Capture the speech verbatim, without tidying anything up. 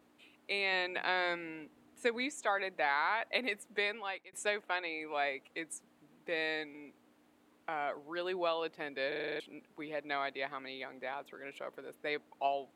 And um, so we started that, and it's been like, it's so funny, like it's been uh, really well attended. We had no idea how many young dads were going to show up for this. They've all